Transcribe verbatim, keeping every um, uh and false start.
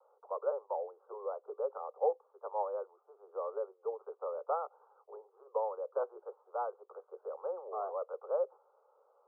problème, bon, ici à Québec, entre autres, c'est à Montréal aussi, j'ai jasé avec d'autres restaurateurs, où ils me disent, bon, la place des festivals, c'est presque fermé, ou ouais. à peu près.